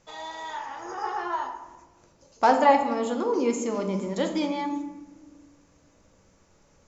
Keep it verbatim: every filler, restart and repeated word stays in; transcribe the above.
Поздравь мою жену, у нее сегодня день рождения.